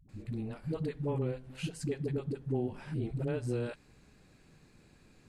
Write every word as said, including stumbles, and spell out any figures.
w gminach. Do tej pory wszystkie tego typu imprezy